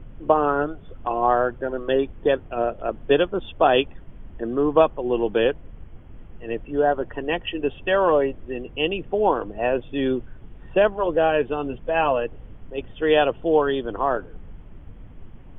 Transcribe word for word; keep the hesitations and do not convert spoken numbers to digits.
bonds are going to make get a, a bit of a spike and move up a little bit. And if you have a connection to steroids in any form, as do several guys on this ballot, makes three out of four even harder.